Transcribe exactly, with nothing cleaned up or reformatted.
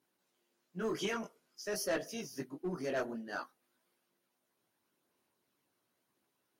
Nugi tasertit deg ugraw-nneɣ.